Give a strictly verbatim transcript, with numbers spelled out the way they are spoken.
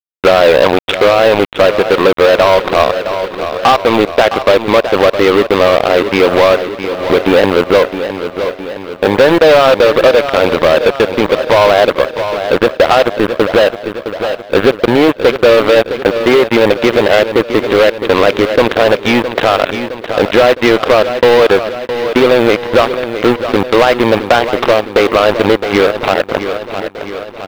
and we try and we try to deliver at all costs. Often we sacrifice much of what the original idea was with the end result. And then there are those other kinds of art that just seem to fall out of us, as if the artist is possessed, as if the muse takes over and steers you in a given artistic direction like you're some kind of used car, and drives you across borders, stealing exotic fruits and dragging them back across state lines and into your apartment.